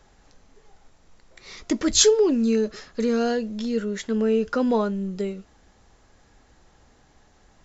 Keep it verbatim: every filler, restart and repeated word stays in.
ты почему не реагируешь на мои команды